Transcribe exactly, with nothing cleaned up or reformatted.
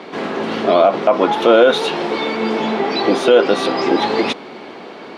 uh, upwards first. Insert this.